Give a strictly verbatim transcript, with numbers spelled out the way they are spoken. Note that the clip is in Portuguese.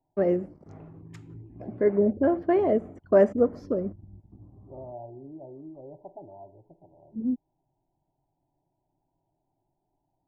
Mas a pergunta foi essa, com essas opções. É, aí, aí, aí é sacanagem, é sacanagem.